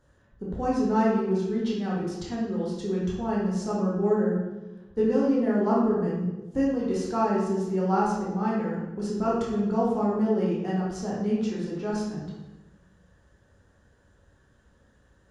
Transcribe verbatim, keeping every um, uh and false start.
The poison ivy was reaching out its tendrils to entwine the summer border. The millionaire lumberman, thinly disguised as the Alaskan miner, was about to engulf our Millie and upset nature's adjustment.